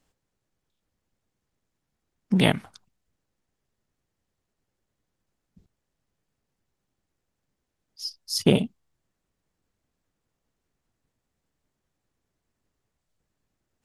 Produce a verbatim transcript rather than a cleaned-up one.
Bien. Sí.